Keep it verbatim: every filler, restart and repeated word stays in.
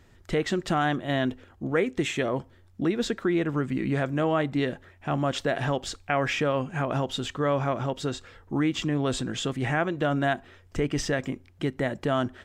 Take some time and rate the show. Leave us a creative review. You have no idea how much that helps our show, how it helps us grow, how it helps us reach new listeners. So if you haven't done that, take a second, get that done.